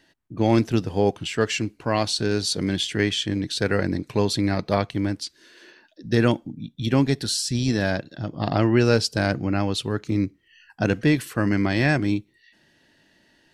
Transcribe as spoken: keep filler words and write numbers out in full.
going through the whole construction process, administration, et cetera, and then closing out documents. They don't, you don't get to see that. I realized that when I was working at a big firm in Miami,